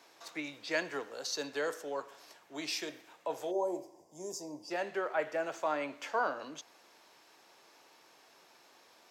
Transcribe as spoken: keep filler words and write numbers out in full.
to be genderless, and therefore we should avoid using gender-identifying terms